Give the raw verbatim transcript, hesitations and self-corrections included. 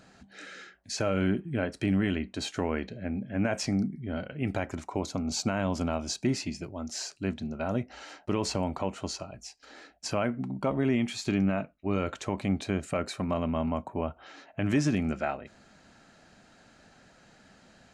So, you know, it's been really destroyed, and, and that's in, you know, impacted, of course, on the snails and other species that once lived in the valley, but also on cultural sites. So I got really interested in that work, talking to folks from Malamamakua and visiting the valley.